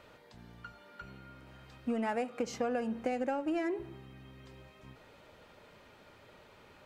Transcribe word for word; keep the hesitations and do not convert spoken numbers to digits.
Y una vez que yo lo integro bien,